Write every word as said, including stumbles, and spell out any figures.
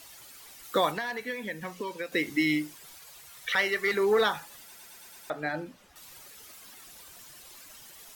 ก่อนหน้านี้ก็ยังเห็นทำตัวปกติดีใครจะไปรู้ล่ะแบบนั้น